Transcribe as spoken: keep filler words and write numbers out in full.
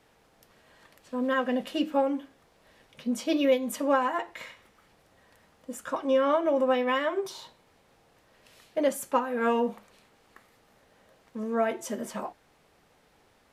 So I'm now going to keep on continuing to work this cotton yarn all the way around in a spiral right to the top.